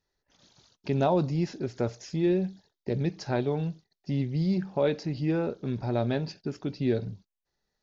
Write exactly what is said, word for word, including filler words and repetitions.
Genau dies ist das Ziel der Mitteilung, die wie heute hier im Parlament diskutieren.